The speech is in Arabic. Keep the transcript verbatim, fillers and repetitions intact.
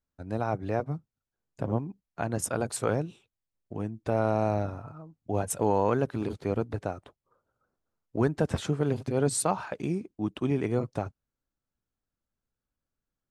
هنلعب لعبة. تمام، انا اسألك سؤال وانت وهتس- وهقول لك الاختيارات بتاعته، وانت تشوف الاختيار الصح ايه وتقولي الإجابة بتاعته.